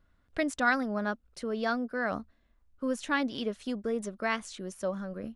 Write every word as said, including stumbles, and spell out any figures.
Prince Darling went up to a young girl who was trying to eat a few blades of grass. She was so hungry.